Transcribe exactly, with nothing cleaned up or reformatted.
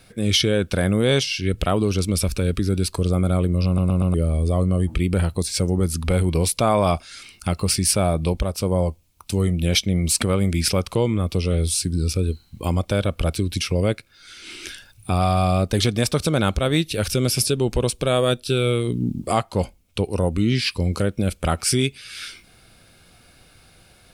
trénuješ. Je pravdou, že sme sa v tej epizóde skôr zamerali možno na, na, na zaujímavý príbeh, ako si sa vôbec k behu dostal a ako si sa dopracoval k tvojim dnešným skvelým výsledkom na to, že si v zásade amatér a pracujúci človek. A, takže dnes to chceme napraviť a chceme sa s tebou porozprávať, ako to robíš konkrétne v praxi.